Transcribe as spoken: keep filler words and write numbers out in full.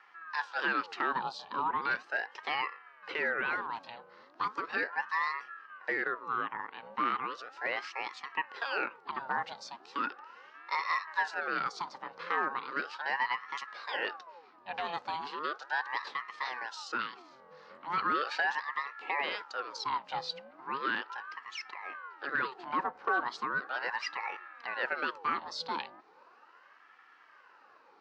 Efterhand terminals underneath here everything. Let them hear everything. Air, water, and batteries are for sorts and prepare an emergency kit. It gives them a sense of empowerment and makes you know that as a parent, you're doing the things you need to do to make sure the family is safe. And that really shows that you're being proactive instead of just reactive to the story. You really can never promise the right way to the story. Don't ever make that mistake.